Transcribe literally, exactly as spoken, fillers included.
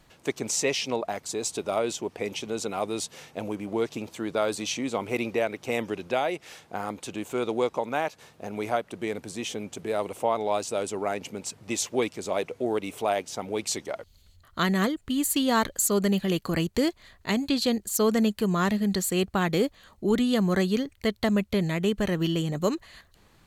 for concessional access to those who are pensioners and others, and we'll be working through those issues. I'm heading down to Canberra today um, to do further work on that, and we hope to be in a position to be able to finalise those arrangements this week, as I'd already flagged some weeks ago. ஆனால் B C R சோதனைகளை குறைத்து antigen சோதனைக்கு மாறுகின்ற செயற்பாடு உரிய முறையில் திட்டமிட்டு நடைபெறவில்லை எனவும்,